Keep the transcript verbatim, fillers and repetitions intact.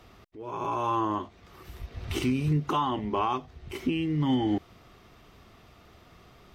와, 기가 막히노.